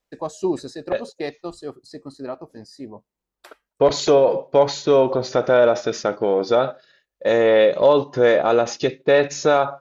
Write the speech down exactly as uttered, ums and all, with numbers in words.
qua su, se sei troppo schietto, sei, sei considerato offensivo. Posso, posso constatare la stessa cosa. Eh, oltre alla schiettezza,